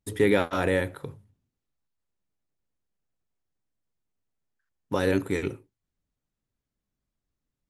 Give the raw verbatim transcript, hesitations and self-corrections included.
spiegare, ecco. Vai tranquillo.